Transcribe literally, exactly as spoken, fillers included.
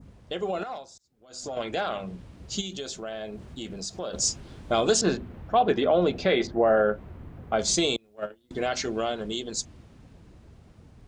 everyone else was slowing down. He just ran even splits. Now, this is probably the only case where I've seen where you can actually run an even split